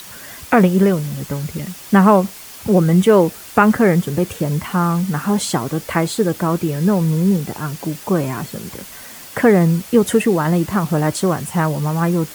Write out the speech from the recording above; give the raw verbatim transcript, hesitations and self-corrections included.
二零一六年的冬天，然后我们就帮客人准备甜汤，然后小的台式的糕点，有那种迷你的昂菇柜啊什么的。客人又出去玩了一趟，回来吃晚餐，我妈妈又